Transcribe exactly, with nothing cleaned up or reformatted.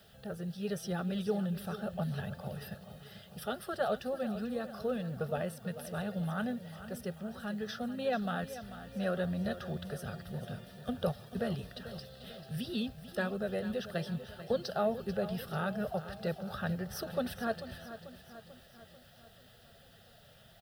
Da sind jedes Jahr millionenfache Online-Käufe. Die Frankfurter Autorin Julia Krön beweist mit zwei Romanen, dass der Buchhandel schon mehrmals mehr oder minder totgesagt wurde und doch überlebt hat. Wie? Darüber werden wir sprechen. Und auch über die Frage, ob der Buchhandel Zukunft hat